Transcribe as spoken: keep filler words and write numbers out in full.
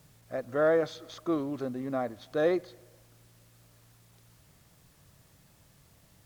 at various schools in the United States.